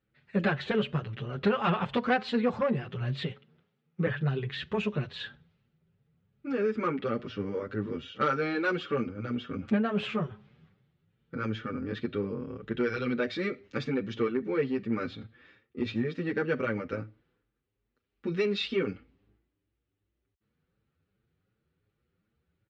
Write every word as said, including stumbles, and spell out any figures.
Εντάξει, τέλος πάντων τώρα. Αυτό κράτησε δύο χρόνια τώρα, έτσι. Μέχρι να λήξει. Πόσο κράτησε? Ναι, δεν θυμάμαι τώρα πόσο ακριβώς. Α, ενάμιση χρόνο. ενάμιση χρόνο. ενάμιση χρόνο. ενάμιση χρόνο, μιας και το, και το εδώ μεταξύ, στην επιστολή που έχει ετοιμάσει, ισχυρίστηκε για κάποια πράγματα που δεν ισχύουν.